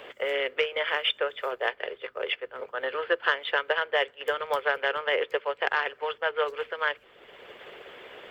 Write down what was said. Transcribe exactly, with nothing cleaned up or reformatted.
بین هشت تا چهارده درجه کاهش پیدا میکنه. روز پنجشنبه هم در گیلان و مازندران و ارتفاعات البرز و زاگرس مرکزی